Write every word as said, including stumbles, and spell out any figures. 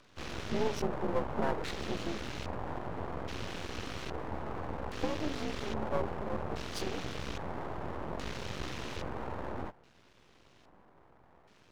Mesmo colocados que todos vivem alguma partida.